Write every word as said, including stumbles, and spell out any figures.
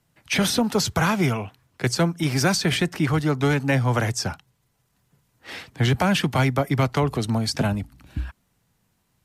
Čo som to spravil, keď som ich zase všetkých hodil do jedného vreca? Takže pán Šupa, iba, iba toľko z mojej strany.